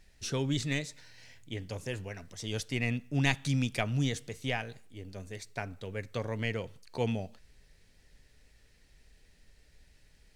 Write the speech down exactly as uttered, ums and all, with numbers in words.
show business, y entonces, bueno, pues ellos tienen una química muy especial, y entonces tanto Berto Romero como